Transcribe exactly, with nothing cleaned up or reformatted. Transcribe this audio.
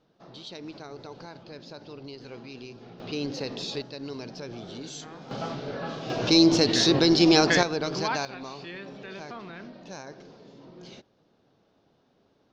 Dzisiaj mi tą, tą kartę w Saturnie zrobili. pięćset trzy, ten numer co widzisz. pięćset trzy będzie miał cały rok za darmo. Się z telefonem. Tak, tak.